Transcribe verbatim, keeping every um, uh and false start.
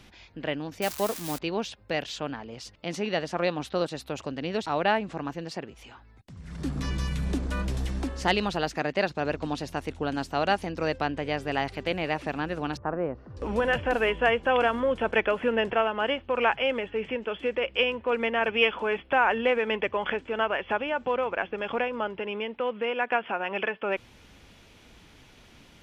renuncia por motivos personales. Enseguida desarrollamos todos estos contenidos. Ahora, información de servicio. Salimos a las carreteras para ver cómo se está circulando hasta ahora. Centro de pantallas de la E G T, Nerea Fernández, buenas tardes. Buenas tardes. A esta hora mucha precaución de entrada a Madrid por la eme seiscientos siete en Colmenar Viejo. Está levemente congestionada esa vía por obras de mejora y mantenimiento de la calzada. En el resto de